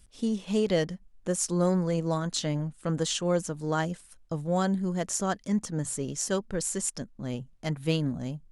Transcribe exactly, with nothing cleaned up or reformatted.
He hated this lonely launching from the shores of life of one who had sought intimacy so persistently and vainly.